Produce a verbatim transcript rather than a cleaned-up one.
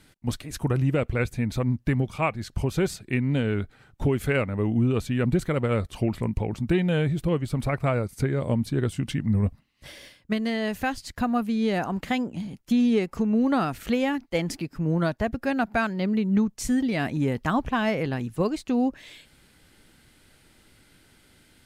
måske skulle der lige være plads til en sådan demokratisk proces, inden øh, koryfærerne var ude og sige, jamen det skal der være, Troels Lund Poulsen. Det er en øh, historie, vi som sagt har til jer om cirka syv til ti minutter. Men øh, først kommer vi øh, omkring de øh, kommuner, flere danske kommuner. Der begynder børn nemlig nu tidligere i øh, dagpleje eller i vuggestue.